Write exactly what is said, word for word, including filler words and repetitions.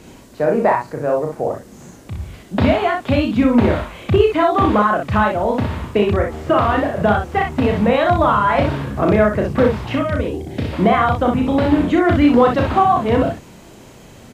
Jody Baskerville reports. J F K Junior He's held a lot of titles. Favorite son, the sexiest man alive, America's Prince Charming. Now some people in New Jersey want to call him